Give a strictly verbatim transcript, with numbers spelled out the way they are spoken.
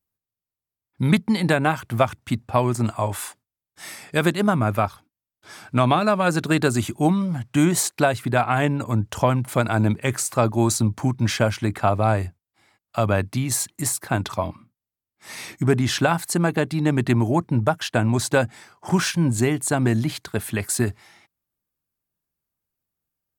Mitten in der Nacht wacht Piet Paulsen auf. Er wird immer mal wach. Normalerweise dreht er sich um, döst gleich wieder ein und träumt von einem extra großen Putenschaschlik Hawaii. Aber dies ist kein Traum. Über die Schlafzimmergardine mit dem roten Backsteinmuster huschen seltsame Lichtreflexe.